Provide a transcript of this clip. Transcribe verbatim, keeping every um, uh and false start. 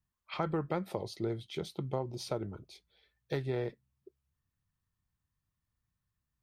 "Hyperbenthos" lives just above the sediment, aka